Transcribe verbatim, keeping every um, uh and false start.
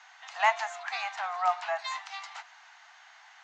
Let us create a room that